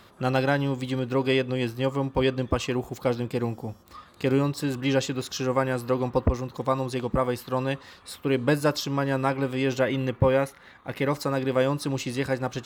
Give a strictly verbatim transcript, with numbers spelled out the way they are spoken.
Na nagraniu widzimy drogę jednojezdniową po jednym pasie ruchu w każdym kierunku. Kierujący zbliża się do skrzyżowania z drogą podporządkowaną z jego prawej strony, z której bez zatrzymania nagle wyjeżdża inny pojazd, a kierowca nagrywający musi zjechać naprzeciw